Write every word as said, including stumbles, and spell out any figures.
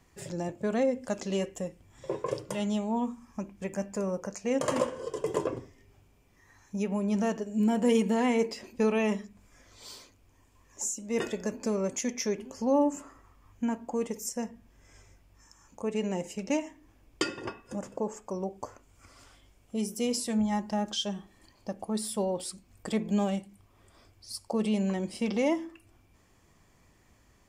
Пюре, котлеты. Для него вот приготовила котлеты. Ему не надо, надоедает пюре. Себе приготовила чуть-чуть плов на курице, куриное филе, морковка, лук. И здесь у меня также такой соус грибной с куриным филе.